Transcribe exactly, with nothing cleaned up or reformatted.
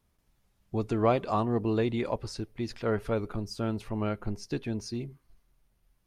Would the right honourable lady opposite please clarify the concerns from her constituency?